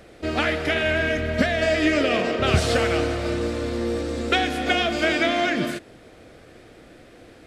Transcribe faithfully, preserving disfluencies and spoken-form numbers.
I can't pay you though. Nah, shut up.